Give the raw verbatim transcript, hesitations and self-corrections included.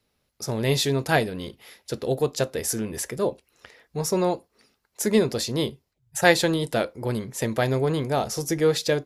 その練習の態度にちょっと怒っちゃったりするんですけど、もうその次の年に最初にいたごにん、先輩のごにんが卒業しちゃう